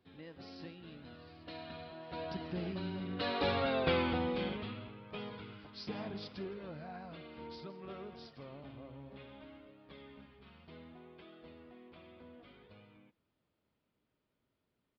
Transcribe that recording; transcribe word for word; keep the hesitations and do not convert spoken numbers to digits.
never seems to fade. Sad I still have some looks for her.